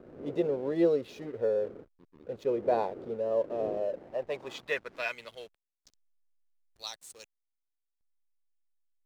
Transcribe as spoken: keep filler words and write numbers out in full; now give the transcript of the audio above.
he didn't really shoot her until he back, you know, uh, and thankfully she did, but, the, I mean, the whole Blackfoot